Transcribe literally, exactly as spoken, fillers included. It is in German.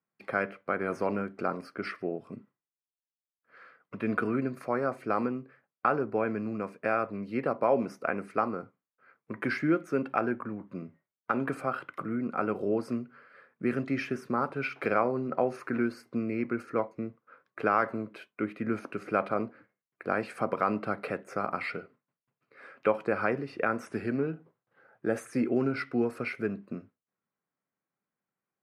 bei der Sonne Glanz geschworen. Und in grünem Feuer flammen alle Bäume nun auf Erden, jeder Baum ist eine Flamme, und geschürt sind alle Gluten, angefacht glühen alle Rosen, während die schismatisch grauen, aufgelösten Nebelflocken klagend durch die Lüfte flattern, gleich verbrannter Ketzer Asche. Doch der heilig ernste Himmel lässt sie ohne Spur verschwinden.